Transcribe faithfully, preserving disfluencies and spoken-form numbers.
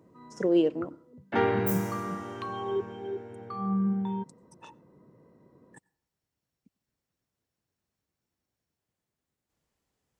construir, ¿no?